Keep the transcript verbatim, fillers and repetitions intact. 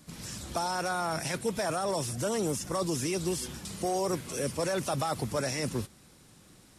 para recuperar os danos produzidos por, por el tabaco, por exemplo.